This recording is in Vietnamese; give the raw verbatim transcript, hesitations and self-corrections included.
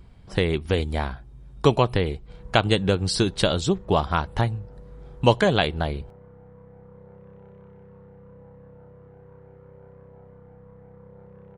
Thế về nhà cũng có thể cảm nhận được sự trợ giúp của Hà Thanh. Một cái lạy này